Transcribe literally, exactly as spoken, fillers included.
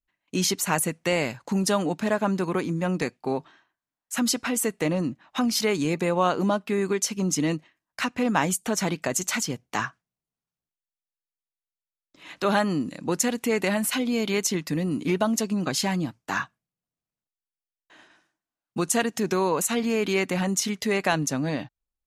이십사 세 때 궁정 오페라 감독으로 임명됐고 서른여덟 세 때는 황실의 예배와 음악 교육을 책임지는 카펠마이스터 자리까지 차지했다. 또한 모차르트에 대한 살리에리의 질투는 일방적인 것이 아니었다. 모차르트도 살리에리에 대한 질투의 감정을